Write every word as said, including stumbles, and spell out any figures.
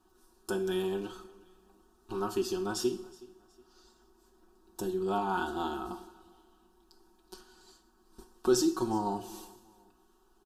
tener una afición así te ayuda a, a pues sí, como